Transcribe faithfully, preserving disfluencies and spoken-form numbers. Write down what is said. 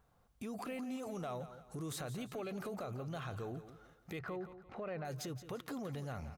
इउक्रेननि उनाव रुसादि पलेन्डखौ गाग्लोबनो हागौ बेखौ फरायना जोबोद गोमोदों आं।